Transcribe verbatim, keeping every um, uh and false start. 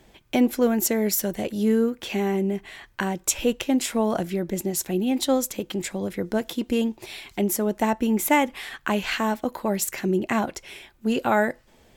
influencers so that you can uh, take control of your business financials, take control of your bookkeeping. And so with that being said, I have a course coming out. We are